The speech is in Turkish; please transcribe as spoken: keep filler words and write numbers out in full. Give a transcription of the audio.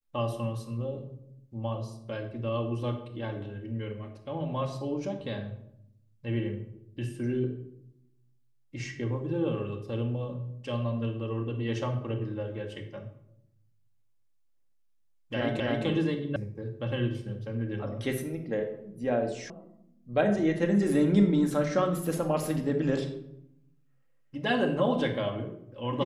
Daha sonrasında Mars, belki daha uzak yerlere, bilmiyorum artık, ama Mars olacak yani. Ne bileyim, bir sürü iş yapabilirler orada. Tarımı canlandırırlar, orada bir yaşam kurabilirler gerçekten. Ya ilk, ya ilk önce Yani zenginler. Ben öyle düşünüyorum. Sen ne diyorsun abi ona? kesinlikle, yani şu bence yeterince zengin bir insan şu an istese Mars'a gidebilir. Gider de ne olacak abi? Orada